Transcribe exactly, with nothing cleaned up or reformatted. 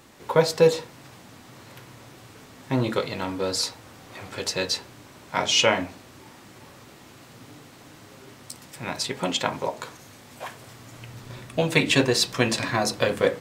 requested, and you got your numbers inputted as shown. And that's your punch down block. One feature this printer has over